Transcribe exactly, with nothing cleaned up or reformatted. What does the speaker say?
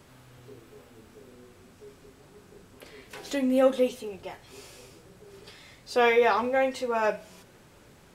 It's doing the ugly thing again. So yeah, I'm going to uh,